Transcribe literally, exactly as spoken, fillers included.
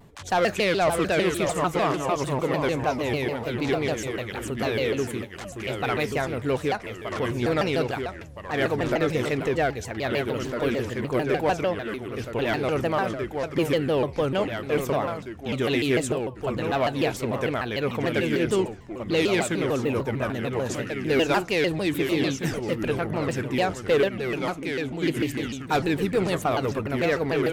Sabes que la fruta de Luffy es una forma, vamos a comentar en plan de el vídeo mío sobre la fruta de Luffy es para bestia, no es logia, pues ni una ni otra. Había comentarios de gente ya que sabía leer los spoilers del cuarenta y cuatro, spoileando los demás, diciendo, pues no, eso. Y yo leí eso cuando daba días sin meterme a leer los comentarios de YouTube, leí eso y me volví loco, no puede ser. De verdad que es muy difícil expresar cómo me sentía, pero de verdad que es muy difícil. Al principio muy enfadado porque no quería comer